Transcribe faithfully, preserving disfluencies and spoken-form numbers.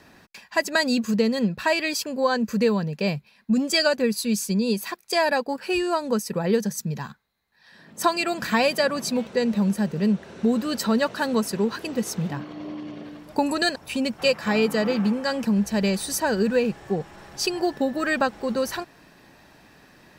하지만 이 부대는 파일을 신고한 부대원에게 문제가 될 수 있으니 삭제하라고 회유한 것으로 알려졌습니다. 성희롱 가해자로 지목된 병사들은 모두 전역한 것으로 확인됐습니다. 공군은 뒤늦게 가해자를 민간 경찰에 수사 의뢰했고 신고 보고를 받고도 상